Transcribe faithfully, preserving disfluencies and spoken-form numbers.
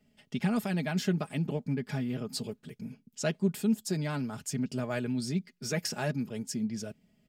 Die kann auf eine ganz schön beeindruckende Karriere zurückblicken. Seit gut fünfzehn Jahren macht sie mittlerweile Musik, sechs Alben bringt sie in dieser